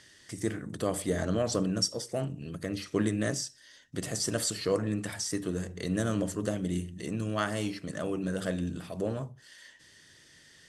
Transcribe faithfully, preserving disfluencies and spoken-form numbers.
كتير بتقع فيها. يعني معظم الناس اصلا، ما كانش كل الناس بتحس نفس الشعور اللي انت حسيته ده، ان انا المفروض اعمل ايه، لانه هو عايش من اول ما دخل الحضانة